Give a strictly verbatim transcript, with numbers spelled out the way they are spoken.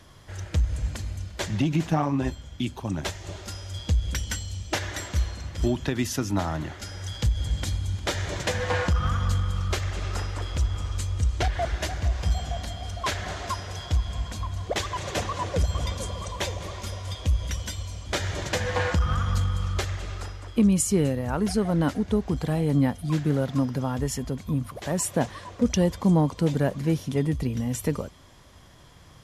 Digitalne ikone. Putevi saznanja. Emisija je realizovana u toku trajanja jubilarnog dvadesetog Infofesta početkom oktobra dve hiljade trinaeste. godine.